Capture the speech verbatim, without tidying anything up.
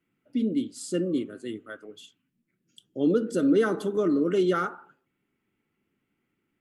病理生理的这一块东西。我们怎么样通过颅内压